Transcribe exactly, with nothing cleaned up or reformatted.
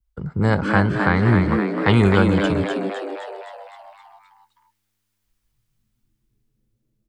那韩韩语韩语歌你听。